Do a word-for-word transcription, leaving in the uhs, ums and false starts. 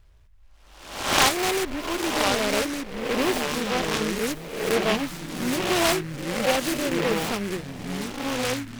ফাইনালে বিপরীত লড়াই রুশ যুবক আন্দ্রে এবং নিকোলাই দাভিডেঙ্কোর সঙ্গে।